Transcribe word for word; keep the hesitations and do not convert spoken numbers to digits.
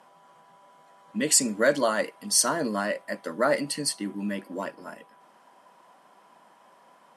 Mixing red light and cyan light at the right intensity will make white light.